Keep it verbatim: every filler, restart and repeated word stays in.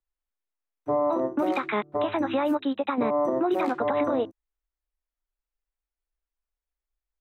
森田か、今朝の試合も聞いてたな。森田のことすごい。